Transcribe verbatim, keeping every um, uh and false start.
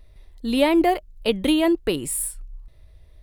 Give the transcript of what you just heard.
Leander Adrian Paes